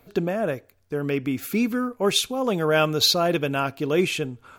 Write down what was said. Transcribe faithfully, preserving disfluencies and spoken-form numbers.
Symptomatic. There may be fever or swelling around the site of inoculation